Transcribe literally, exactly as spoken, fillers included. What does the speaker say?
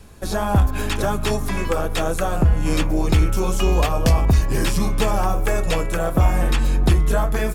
Jacofi va Tazan, il est bonito so awa. Ne joue pas avec mon travail. Big trap